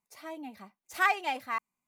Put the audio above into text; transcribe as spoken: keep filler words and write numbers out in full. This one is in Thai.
ใช่ไงคะ ใช่ไงคะ